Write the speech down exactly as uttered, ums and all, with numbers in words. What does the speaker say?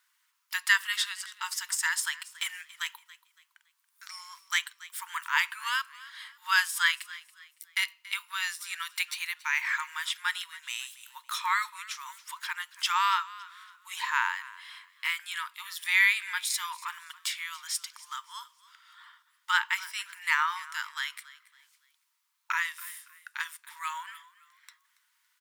the definition of success, like in like like like from when I grew up, was like it it was you know dictated by how much money we made, what car we drove, what kind of job we had, and you know it was very much so on a materialistic level. But I think now that like I've I've grown,